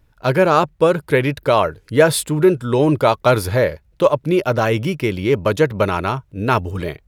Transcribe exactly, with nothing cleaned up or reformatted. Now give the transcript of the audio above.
اگر آپ پر credit card یا اسٹوڈنٹ لون کا قرض ہے تو اپنی ادائیگی کے لیے بجٹ بنانا نہ بھولیں۔